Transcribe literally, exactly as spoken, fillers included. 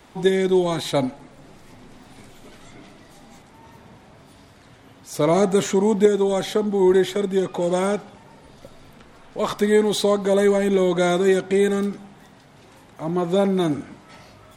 deedu waa shan salaada shuruuddeedu waa shan buu yihi shardiga koobaad waktigii inuu soo galay waa in la ogaado yaqiinan ama dannan